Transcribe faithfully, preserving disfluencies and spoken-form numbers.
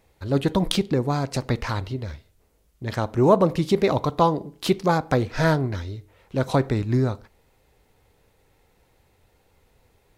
เราจะต้องคิดเลยว่าจะไปทานที่ไหนนะครับหรือว่าบางทีคิดไม่ออกก็ต้องคิดว่าไปห้างไหนแล้วค่อยไปเลือก